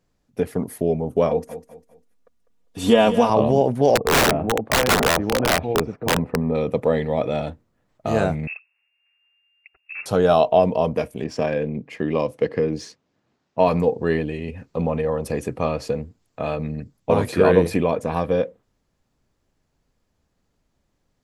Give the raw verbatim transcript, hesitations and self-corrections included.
different form of wealth. Yeah, wow, um, what what a brain, yeah. what a brain, actually. What an important come from the, the brain right there. Um, yeah. So yeah, I'm I'm definitely saying true love because I'm not really a money orientated person. Um, I'd obviously, I'd obviously like to have it.